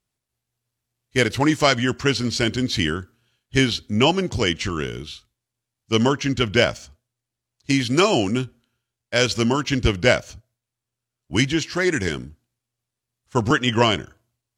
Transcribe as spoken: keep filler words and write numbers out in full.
He had a twenty-five year prison sentence here. His nomenclature is the Merchant of Death. He's known as the Merchant of Death. We just traded him for Brittany Griner.